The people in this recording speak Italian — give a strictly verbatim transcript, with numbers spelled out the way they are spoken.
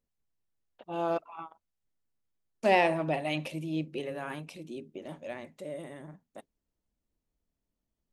Eh, eh, vabbè, lei è incredibile, dai, incredibile, veramente.